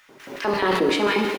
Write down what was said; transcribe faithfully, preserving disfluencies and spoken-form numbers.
ทำงานอยู่ใช่ไหม